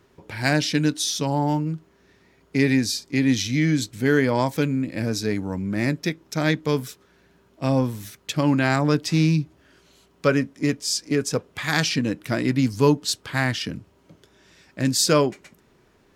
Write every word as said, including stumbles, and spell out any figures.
passionate song. It is it is used very often as a romantic type of of tonality, but it, it's it's a passionate kind. It evokes passion, and so